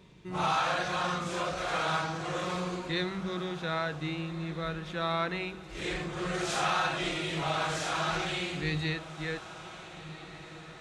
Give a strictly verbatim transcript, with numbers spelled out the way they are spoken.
किं पुरुषादीनि वर्षाणि विजित्य